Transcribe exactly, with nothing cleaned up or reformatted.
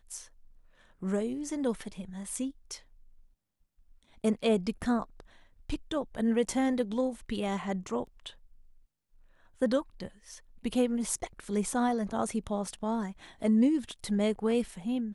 rose and offered him a seat. An aide de camp picked up and returned a glove Pierre had dropped. The doctors became respectfully silent as he passed by, and moved to make way for him.